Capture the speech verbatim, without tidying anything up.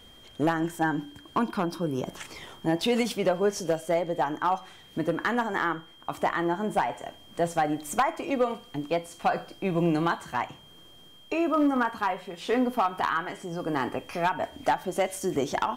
Langsam und kontrolliert. Und natürlich wiederholst du dasselbe dann auch mit dem anderen Arm auf der anderen Seite. Das war die zweite Übung und jetzt folgt Übung Nummer drei. Übung Nummer drei für schön geformte Arme ist die sogenannte Krabbe. Dafür setzt du dich auf